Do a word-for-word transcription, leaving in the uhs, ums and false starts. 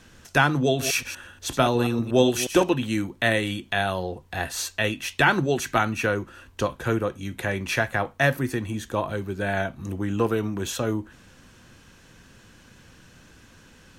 Dan Walsh, spelling Walsh, W A L S H, dan walsh banjo dot co dot U K, and check out everything he's got over there. We love him. We're so